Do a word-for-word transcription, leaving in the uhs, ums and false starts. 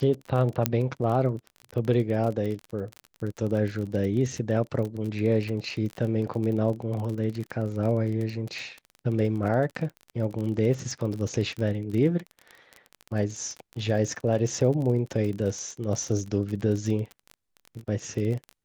que tá, tá bem claro. Muito obrigado aí por, por toda a ajuda aí. Se der para algum dia a gente ir também combinar algum rolê de casal, aí a gente também marca em algum desses quando vocês estiverem livres. Mas já esclareceu muito aí das nossas dúvidas e vai ser